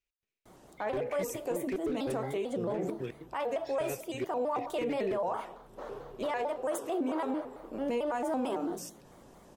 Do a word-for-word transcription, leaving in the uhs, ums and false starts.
Aí depois fica simplesmente ok de novo. Aí depois fica um ok melhor. E aí depois termina meio mais ou menos.